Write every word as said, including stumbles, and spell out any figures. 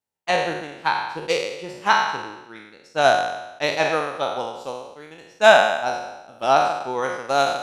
everything had to, it just had to be three minutes there. Everyone was like, well, so three minutes there, as a verse, chorus, a verse,